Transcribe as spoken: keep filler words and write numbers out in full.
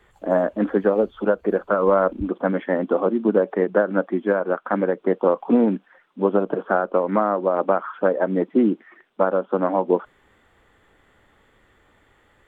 انفجارات صورت گرفته و گفته میشه انتحاری بوده که در نتیجه رقم را که تا کنون وزارت صحت عامه و بخش امنیتی بر رسانه ها گفت